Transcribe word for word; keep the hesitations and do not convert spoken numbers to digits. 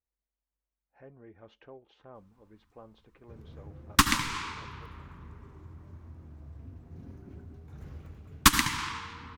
Henry has told Sam of his plans to kill himself after his